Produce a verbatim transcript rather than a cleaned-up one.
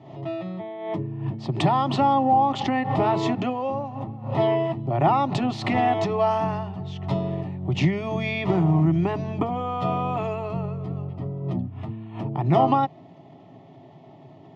Sometimes I walk straight past your door, but I'm too scared to ask, would you even remember? I know my